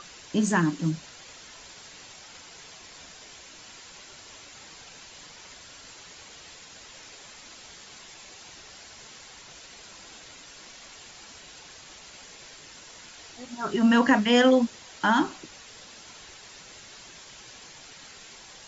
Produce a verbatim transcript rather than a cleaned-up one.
Exato. E o meu cabelo. Hã?